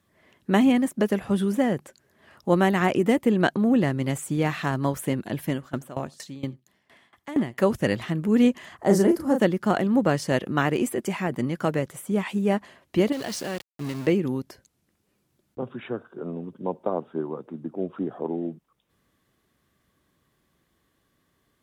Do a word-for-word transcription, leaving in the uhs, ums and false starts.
ما هي نسبة الحجوزات؟ وما العائدات المأمولة من السياحة موسم ألفين وخمسة وعشرين؟ أنا كوثر الحنبوري أجريت هذا اللقاء المباشر مع رئيس اتحاد النقابات السياحية بيير الأشقر من بيروت. ما في شك أنه مثل ما بتعرفي وقت اللي بيكون في حروب